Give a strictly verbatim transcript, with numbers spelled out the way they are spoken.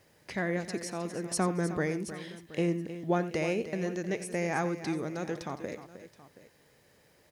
eukaryotic cells and cell membranes in one day, and then the next day I would do another topic.